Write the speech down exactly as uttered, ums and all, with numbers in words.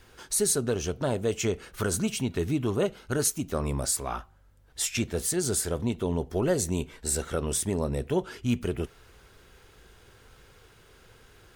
се съдържат най-вече в различните видове растителни масла. Считат се за сравнително полезни за храносмилането и предотвратяването